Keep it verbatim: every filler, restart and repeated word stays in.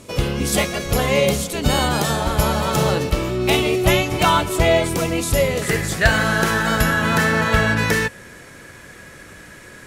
He's second place to none. Anything God says when He says it's done.